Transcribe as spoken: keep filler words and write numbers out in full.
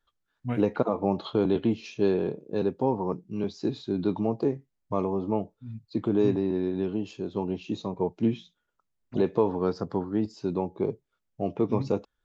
Ouais. L'écart entre les riches et, et les pauvres ne cesse d'augmenter, malheureusement. Mm. C'est que les, Mm. les, les riches s'enrichissent encore plus, les Ouais. pauvres s'appauvrissent, donc euh, on peut Mm. constater.